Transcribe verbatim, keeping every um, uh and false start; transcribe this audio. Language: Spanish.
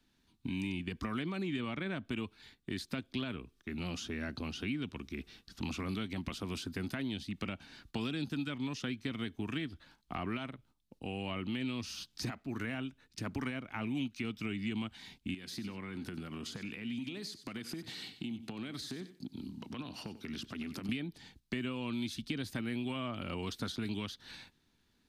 ni de problema ni de barrera, pero está claro que no se ha conseguido porque estamos hablando de que han pasado setenta años y para poder entendernos hay que recurrir a hablar o al menos chapurrear, chapurrear algún que otro idioma y así lograr entenderlos. El, el inglés parece imponerse, bueno, ojo, que el español también, pero ni siquiera esta lengua o estas lenguas